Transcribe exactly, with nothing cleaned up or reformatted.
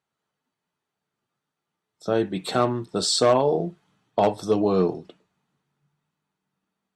They become the soul of the world.